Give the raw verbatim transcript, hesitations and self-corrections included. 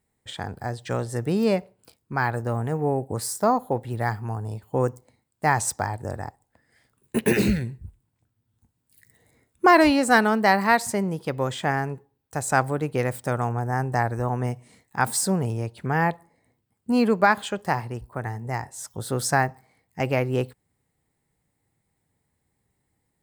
از جاذبه مردانه و گستاخ و بیرحمانه خود دست بردارد. برای زنان در هر سنی که باشند تصور گرفتار آمدن در دام افسون یک مرد نیرو بخش و تحریک کننده است، خصوصا اگر یک